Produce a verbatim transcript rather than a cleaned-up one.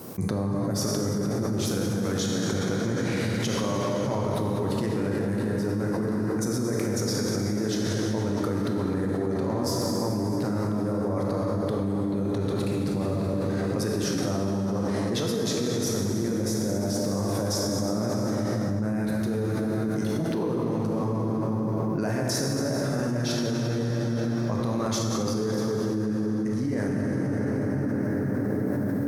Ezt a történetet nem is szeretném beismertetni, csak a hallgatók, hogy képbe legyenek jegyzetnek, hogy ez az ezerkilencszázhetvennégyes amerikai turné volt az, ami után ugye a Varta Tomi úgy döntött, hogy kint marad az Egyesült Államokban. És azért is kérdeztem, hogy élvezte ezt a fesztivált, mert így utólag mondva lehet szemrehányást tenni a Tamásnak azért, hogy egy ilyen